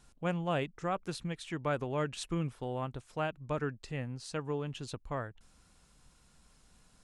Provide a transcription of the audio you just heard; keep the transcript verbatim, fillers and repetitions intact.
When light, drop this mixture by the large spoonful onto flat buttered tins several inches apart.